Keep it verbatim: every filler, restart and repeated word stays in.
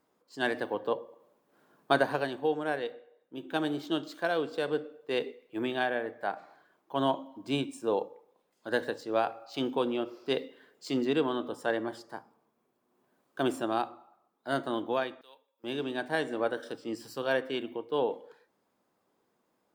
死なれたこと、また墓に葬られ、三日目に死の力を打ち破ってよみがえられた、この事実を私たちは信仰によって信じるものとされました。神様、あなたのご愛と恵みが絶えず私たちに注がれていることを